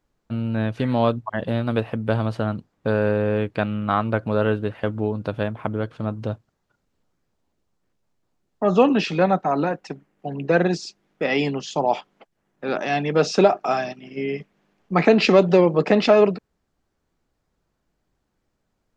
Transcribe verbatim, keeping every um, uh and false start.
كان في مواد معينة بتحبها مثلا، آه، كان عندك مدرس بتحبه وانت فاهم حبيبك في مادة؟ ما اظنش ان انا اتعلقت بمدرس بعينه الصراحه. لا يعني، بس لا يعني ما كانش بد ما كانش برضه